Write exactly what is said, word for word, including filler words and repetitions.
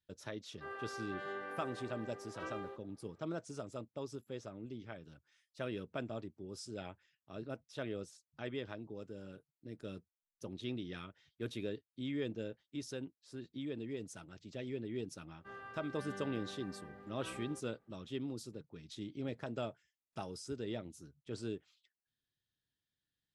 猜拳，就是放弃他们在职场上的工作，他们在职场上都是非常厉害的，像有半导体博士啊，啊，像有 I B M 韩国的那个总经理啊，有几个医院的医生是医院的院长啊，几家医院的院长啊，他们都是中年信主，然后循着老金牧师的轨迹，因为看到导师的样子，就是